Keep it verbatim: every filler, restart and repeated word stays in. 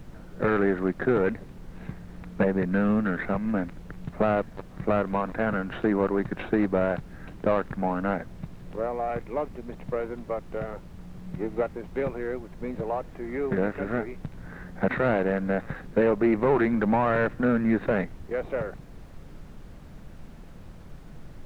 early as we could, maybe noon or something, and fly, fly to Montana and see what we could see by dark tomorrow night. Well, I'd love to, Mister President, but uh, you've got this bill here, which means a lot to you. Yes, that's right. That's right, and uh, they'll be voting tomorrow afternoon, you think? Yes, sir.